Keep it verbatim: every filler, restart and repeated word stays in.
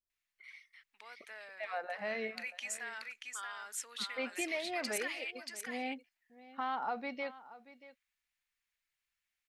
बहुत वाला है ये, ट्रिकी सा ट्रिकी सा सोचने वाला, ट्रिकी नहीं है भाई इसमें। हाँ अभी देख, अभी देख